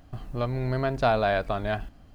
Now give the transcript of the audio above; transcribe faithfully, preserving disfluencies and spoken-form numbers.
แล้วมึงไม่มั่นใจอะไรอะตอนเนี้ย